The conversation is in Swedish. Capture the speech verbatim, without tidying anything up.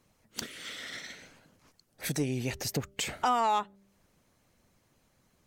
För det är ju jättestort. Ja.